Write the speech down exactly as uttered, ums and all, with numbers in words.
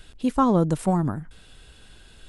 He followed the former.